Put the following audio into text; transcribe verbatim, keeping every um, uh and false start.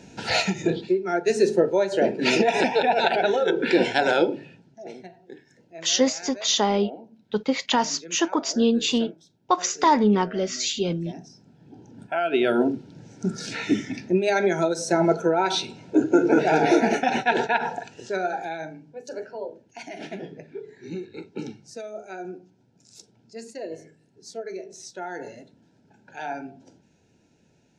This is for voice recognition. Hello. Hello. Wszyscy trzej, dotychczas przykucnięci, powstali nagle z ziemi. Howdy, everyone. And me, I'm your host, Salma Karashi. so, um, Must have a cold. so, um, just to sort of get started, um,